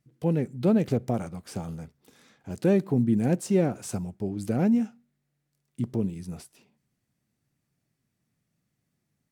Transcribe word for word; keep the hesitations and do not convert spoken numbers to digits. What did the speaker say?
donekle paradoksalne. A to je kombinacija samopouzdanja i poniznosti.